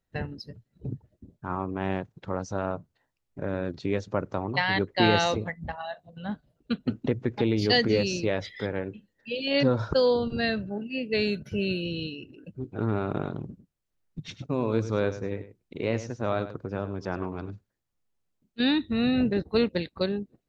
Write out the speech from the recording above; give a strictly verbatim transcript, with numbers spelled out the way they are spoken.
है मुझे। हाँ, मैं थोड़ा सा जीएस पढ़ता हूँ ना, ज्ञान का यूपीएससी। भंडार बोलना। टिपिकली अच्छा जी, यूपीएससी एस्पिरेंट। ये तो तो मैं भूल ही गई थी। अ, तो इस वजह से ये ऐसे सवाल पर तो जवाब मैं जानूंगा ना। हम्म हम्म, बिल्कुल बिल्कुल।